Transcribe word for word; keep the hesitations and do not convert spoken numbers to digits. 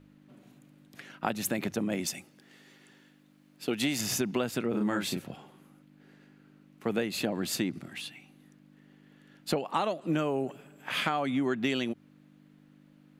I just think it's amazing. So Jesus said, blessed are the merciful, for they shall receive mercy. So I don't know how you are dealing